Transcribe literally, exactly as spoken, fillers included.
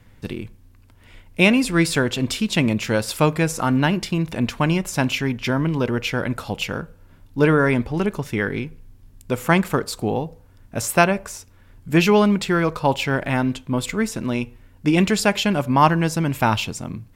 Annie's research and teaching interests focus on nineteenth and twentieth century German literature and culture, literary and political theory, the Frankfurt School, aesthetics, visual and material culture, and, most recently, the intersection of modernism and fascism.